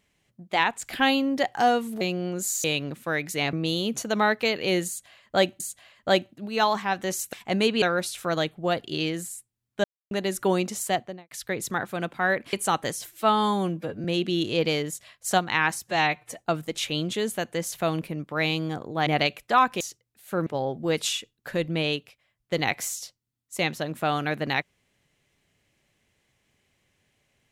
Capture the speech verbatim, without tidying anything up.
that's kind of things, for example, me to the market is like, like we all have this, and maybe thirst for like, what is the thing that is going to set the next great smartphone apart? It's not this phone, but maybe it is some aspect of the changes that this phone can bring, like magnetic docking for people, which could make the next Samsung phone or the next